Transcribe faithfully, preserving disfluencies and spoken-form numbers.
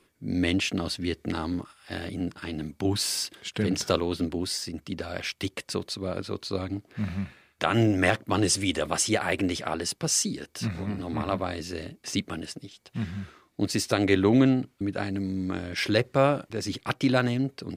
Menschen aus Vietnam äh, in einem Bus, Stimmt. fensterlosen Bus, sind die da erstickt sozusagen. Mhm. Dann merkt man es wieder, was hier eigentlich alles passiert. Mhm. Und normalerweise sieht man es nicht. Mhm. Uns ist dann gelungen, mit einem Schlepper, der sich Attila nennt und